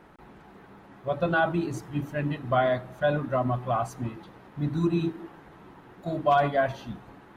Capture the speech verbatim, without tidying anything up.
Watanabe is befriended by a fellow drama classmate, Midori Kobayashi.